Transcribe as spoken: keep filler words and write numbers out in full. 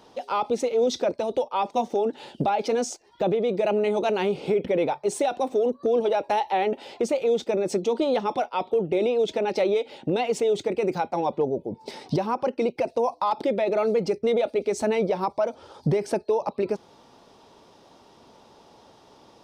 आप इसे यूज करते हो तो आपका फोन बाय चांस कभी भी गर्म नहीं होगा, ना ही हीट करेगा। इससे आपका फोन कूल हो जाता है एंड इसे यूज करने से, जो कि यहाँ पर आपको डेली यूज करना चाहिए। मैं इसे यूज करके दिखाता हूँ आप लोगों को। यहाँ पर क्लिक करते हो, आपके बैकग्राउंड में जितने भी एप्लीकेशन है यहाँ पर देख सकते हो। एप्लीकेशन